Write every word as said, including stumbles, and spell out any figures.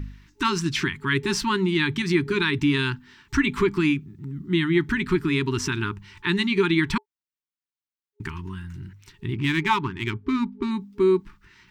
does the trick, right? This one, you know, gives you a good idea pretty quickly. You know, you're pretty quickly able to set it up. And then you go to your token goblin, and you get a goblin. You go boop, boop, boop.